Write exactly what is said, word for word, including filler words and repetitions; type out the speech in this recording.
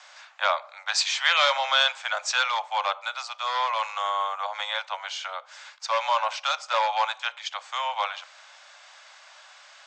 Ja, ein bisschen schwerer im Moment, finanziell auch war das nicht so doll und äh, da haben meine Eltern mich äh, zwar immer unterstützt, aber war nicht wirklich dafür, weil ich